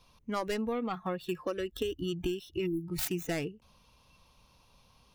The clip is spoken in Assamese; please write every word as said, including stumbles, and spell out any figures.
নৱেম্বৰ মাহৰ শেষলৈকে ই দেশ এৰি গুচি যায়।